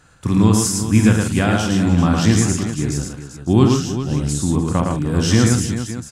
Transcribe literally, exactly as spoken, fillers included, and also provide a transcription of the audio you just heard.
Tornou-se líder de viagem numa agência portuguesa. Hoje, em sua própria agência,